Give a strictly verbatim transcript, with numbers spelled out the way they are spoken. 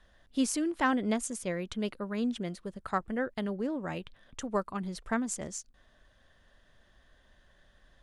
He soon found it necessary to make arrangements with a carpenter and a wheelwright to work on his premises.